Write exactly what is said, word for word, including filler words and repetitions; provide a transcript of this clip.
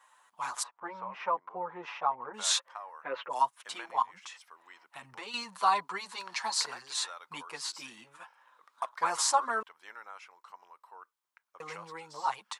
while spring shall pour his showers, as oft he wont, and bathe thy breathing tresses, meekest Eve, while summer, lingering light,